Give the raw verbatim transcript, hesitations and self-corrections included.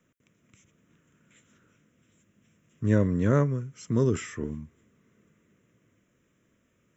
Ням-нямы с малышом.